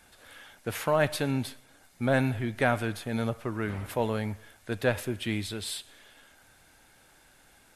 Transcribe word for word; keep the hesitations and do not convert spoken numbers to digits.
The frightened men who gathered in an upper room following the death of Jesus